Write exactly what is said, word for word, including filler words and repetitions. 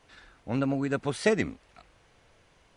Onda mogu i da posedim.